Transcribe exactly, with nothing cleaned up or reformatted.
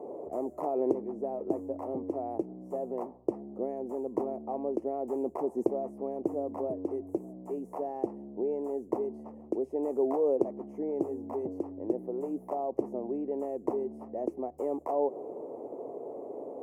I'm calling niggas out like the umpire. Seven grams in the blunt, almost drowned in the pussy, so I swam to her butt. It's east side, we in this bitch. Wish a nigga would, like a tree in this bitch. And if a leaf fall, put some weed in that bitch. That's my M O